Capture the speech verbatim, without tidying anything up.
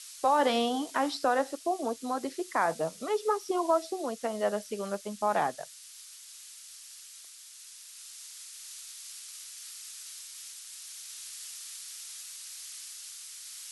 Porém, a história ficou muito modificada. Mesmo assim, eu gosto muito ainda da segunda temporada.